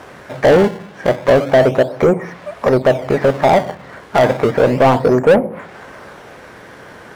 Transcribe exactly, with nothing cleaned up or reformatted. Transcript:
तेईस, सत्ताईस चार इकतीस और इकतीस और सात अड़तीस और यहाँ चलते